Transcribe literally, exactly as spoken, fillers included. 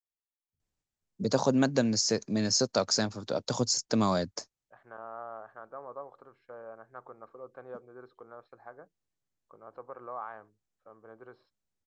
بتاخد مادة من الست من الست أقسام، فبتبقى بتاخد ست مواد. احنا احنا عندنا موضوع مختلف شويه، يعني احنا كنا في اولى وتانية بندرس كلنا نفس الحاجه. كنا نعتبر اللي هو عام، فبندرس